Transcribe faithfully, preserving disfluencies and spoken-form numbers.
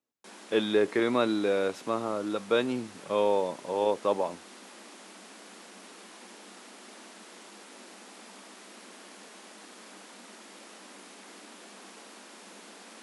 الكريمة اللي اسمها اللباني، اه اه طبعا.